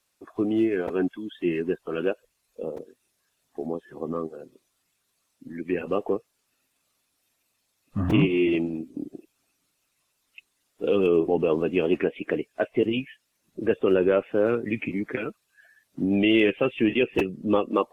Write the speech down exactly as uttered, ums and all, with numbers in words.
Le premier, avant tout, c'est Gaston Lagaffe. Euh, pour moi, c'est vraiment euh, le B A B A, quoi. Mmh. Et euh, bon, ben, on va dire les classiques. Allez, Astérix, Gaston Lagaffe, hein, Lucky Luke. Hein. Mais ça, je veux dire, c'est ma, ma